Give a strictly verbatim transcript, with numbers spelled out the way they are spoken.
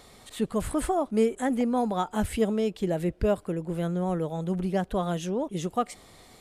ce coffre-fort. Mais un des membres a affirmé qu'il avait peur que le gouvernement le rende obligatoire un jour. Et je crois que